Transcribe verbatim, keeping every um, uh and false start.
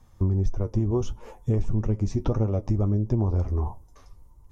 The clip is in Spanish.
administrativos es un requisito relativamente moderno.